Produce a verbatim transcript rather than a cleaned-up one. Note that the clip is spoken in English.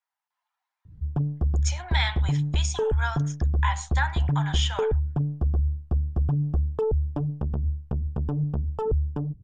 Two men with fishing rods are standing on a shore.